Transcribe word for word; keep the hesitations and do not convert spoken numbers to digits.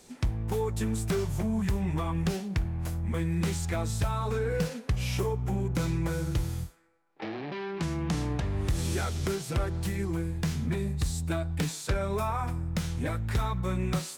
Потім здивую маму, мені сказали, що буде мир. Як би зраділи міста і села, яка би нас